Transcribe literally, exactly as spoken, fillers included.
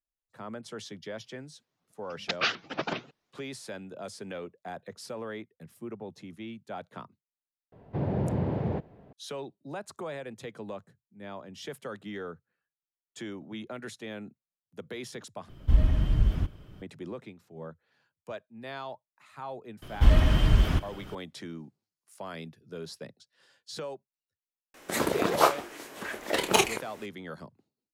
comments or suggestions for our show, please send us a note at accelerate at foodable T V dot com. So let's go ahead and take a look now and shift our gear to, we understand the basics behind what to be looking for, but now how in fact are we going to find those things? So without leaving your home.